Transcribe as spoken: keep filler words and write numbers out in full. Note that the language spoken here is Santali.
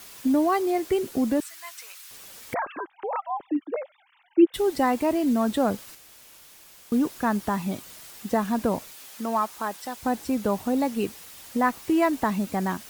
ᱱᱚᱣᱟ ᱧᱮᱞᱛᱤᱧ ᱩᱫᱟᱹᱥᱮᱱᱟ ᱡᱮ ᱠᱤᱪᱷᱩ ᱡᱟᱭᱜᱟᱨᱮ ᱱᱚᱡᱚᱨ ᱦᱩᱭᱩᱜ ᱠᱟᱱ ᱛᱟᱦᱮᱸ ᱡᱟᱦᱟᱸ ᱫᱚ ᱱᱚᱣᱟ ᱯᱷᱟᱨᱪᱟ ᱯᱷᱟᱨᱪᱤ ᱫᱚᱦᱚᱭ ᱞᱟᱹᱜᱤᱫ ᱞᱟᱹᱠᱛᱤᱭᱟᱱ ᱛᱟᱦᱮᱸ ᱠᱟᱱᱟ ᱾